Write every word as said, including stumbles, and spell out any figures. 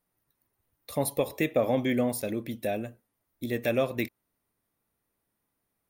Transporté par ambulance à l'hôpital, il est alors déclaré mort.